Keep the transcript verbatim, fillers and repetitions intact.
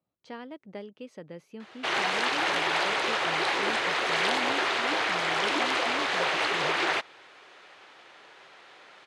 चालक दल के सदस्यों की शारीरिक बनावट के अनुकूल कक्षाओं में स्थान आयोजन किए जा सकते हैं।